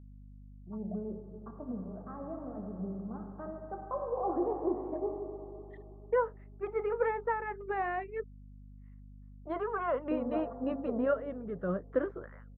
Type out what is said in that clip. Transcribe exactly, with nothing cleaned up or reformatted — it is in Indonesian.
Dibeli apa bubur ayam lagi beli makan ketemu orangnya di situ. Duh, gue jadi penasaran banget. Jadi bener di, di di videoin gitu. Terus